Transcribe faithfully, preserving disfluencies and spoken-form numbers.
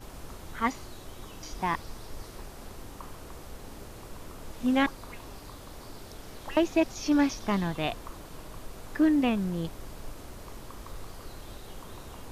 発した避難解説しましたので訓練に